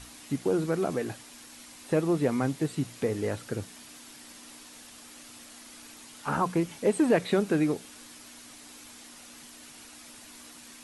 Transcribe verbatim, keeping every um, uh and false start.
Si puedes verla, vela. Cerdos, diamantes y peleas, creo. Ah, ok. Ese es de acción, te digo.